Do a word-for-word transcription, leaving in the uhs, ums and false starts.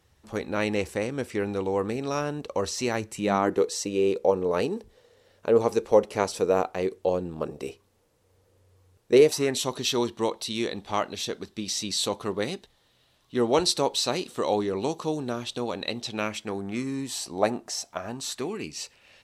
point nine F M if you're in the Lower Mainland, or C I T R dot C A online, and we'll have the podcast for that out on Monday. The A F C N Soccer Show is brought to you in partnership with B C Soccer Web, your one-stop site for all your local, national and international news, links and stories.